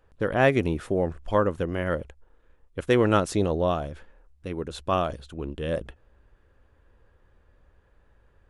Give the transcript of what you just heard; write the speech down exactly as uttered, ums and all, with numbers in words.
Their agony formed part of their merit. If they were not seen alive, they were despised when dead.